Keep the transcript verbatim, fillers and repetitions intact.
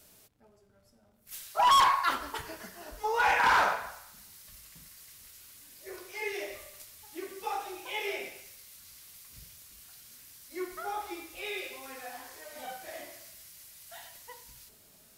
That was a gross sound. Malena! You idiot! You fucking idiot! You fucking idiot, Malena!